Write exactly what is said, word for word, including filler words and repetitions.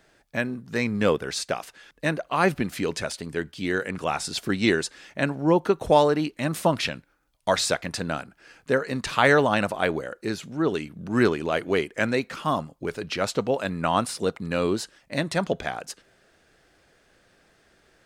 And they know their stuff. And I've been field testing their gear and glasses for years, and Roka quality and function are second to none. Their entire line of eyewear is really, really lightweight, and they come with adjustable and non-slip nose and temple pads.